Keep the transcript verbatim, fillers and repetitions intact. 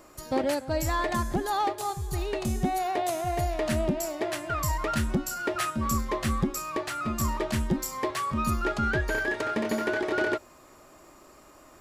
তোরে কইরা রাখলো মন্দিরে